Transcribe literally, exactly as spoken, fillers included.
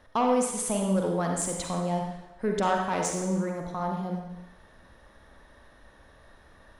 Always the same little one, said Tonya, her dark eyes lingering upon him.